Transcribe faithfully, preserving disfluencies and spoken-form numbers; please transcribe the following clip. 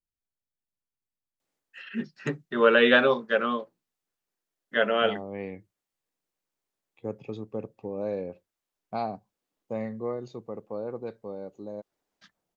Igual ahí ganó, ganó, ganó A algo. ver, ¿qué otro superpoder? Ah, tengo el superpoder de poder leer.